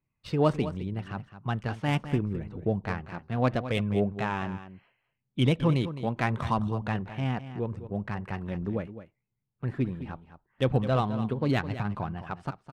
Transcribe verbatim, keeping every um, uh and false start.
เชื่อว่าสิ่งนี้นะครับมันจะแทรกซึมอยู่ในทุกวงการครับไม่ว่าจะเป็นวงการอิเล็กทรอนิกส์วงการคอมวงการแพทย์รวมถึงวงการการเงินด้วยมันคืออย่างนี้ครับเดี๋ยวผมจะลองยกตัวอย่างให้ฟังก่อนนะครับสัก